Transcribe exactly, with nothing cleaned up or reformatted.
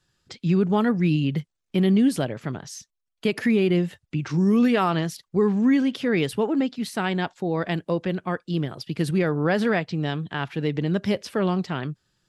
you would want to read in a newsletter from us. Get creative, be truly honest. We're really curious. What would make you sign up for and open our emails? Because we are resurrecting them after they've been in the pits for a long time.